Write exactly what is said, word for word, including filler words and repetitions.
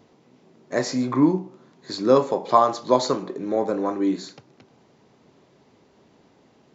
As he grew, his love for plants blossomed in more than one ways.